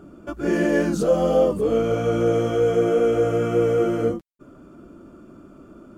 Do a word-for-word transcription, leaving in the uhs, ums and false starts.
is a verb.